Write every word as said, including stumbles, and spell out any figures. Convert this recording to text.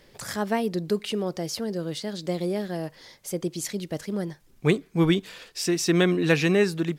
travail de documentation et de recherche derrière euh, cette épicerie du patrimoine. Oui, oui, oui. C'est, c'est même la genèse de